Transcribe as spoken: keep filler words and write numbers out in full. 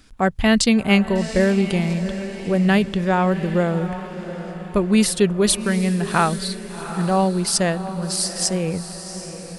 Our panting ankle barely gained when night devoured the road, but we stood whispering in the house, and all we said was, "Save."